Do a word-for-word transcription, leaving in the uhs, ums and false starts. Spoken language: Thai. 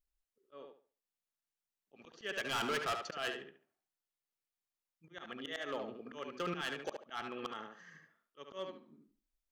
แล้วผมก็เครียดจากงานด้วยครับใช่ทุกอย่างมันแย่ลงผมโดนเจ้านายนั้นกดดันลงมาแล้วก็